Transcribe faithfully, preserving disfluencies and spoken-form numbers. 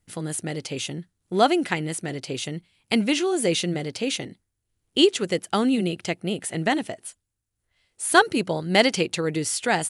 mindfulness meditation, loving-kindness meditation, and visualization meditation, each with its own unique techniques and benefits. Some people meditate to reduce stress